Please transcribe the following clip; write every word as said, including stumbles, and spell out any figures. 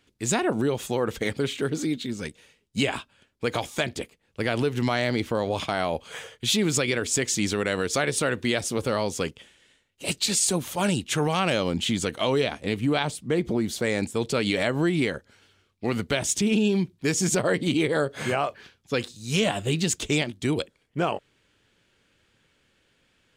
is that a real Florida Panthers jersey? And she's like, yeah, like authentic. Like I lived in Miami for a while. She was like in her sixties or whatever. So I just started BSing with her. I was like, it's just so funny. Toronto. And she's like, oh, yeah. And if you ask Maple Leafs fans, they'll tell you every year, we're the best team. This is our year. Yeah. It's like, yeah, they just can't do it. No.